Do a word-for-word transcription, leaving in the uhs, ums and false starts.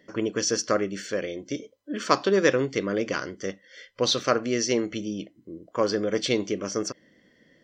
quindi queste storie differenti, il fatto di avere un tema legante. Posso farvi esempi di cose recenti abbastanza